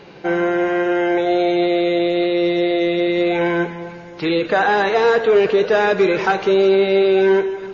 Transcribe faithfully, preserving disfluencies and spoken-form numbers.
تلك آيات الكتاب الحكيم